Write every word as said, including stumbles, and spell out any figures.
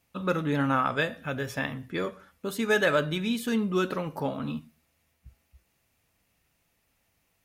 L'albero di una nave, ad esempio, lo si vedeva diviso in due tronconi.